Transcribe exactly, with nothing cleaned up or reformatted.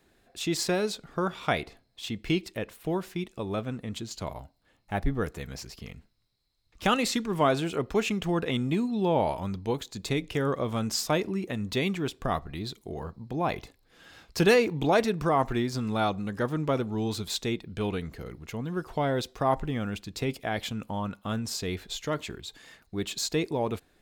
She says her height, she peaked at four feet eleven inches tall. Happy birthday, Missus Keene. County supervisors are pushing toward a new law on the books to take care of unsightly and dangerous properties, or blight. Today, blighted properties in Loudoun are governed by the rules of state building code, which only requires property owners to take action on unsafe structures, which state law defines.